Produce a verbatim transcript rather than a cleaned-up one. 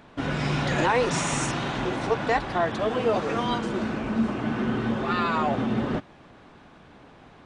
Nice. We flipped that car totally over. Awesome. Wow.